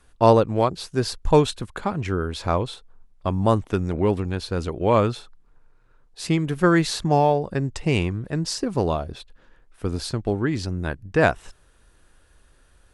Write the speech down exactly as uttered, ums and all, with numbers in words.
All at once this post of conjurer's house, a month in the wilderness as it was, seemed very small and tame and civilized, for the simple reason that death